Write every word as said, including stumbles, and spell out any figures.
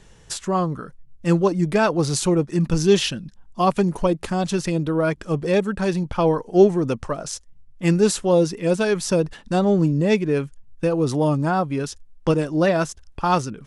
stronger. And what you got was a sort of imposition, often quite conscious and direct, of advertising power over the press. And this was, as I have said, not only negative, that was long obvious, but at last positive.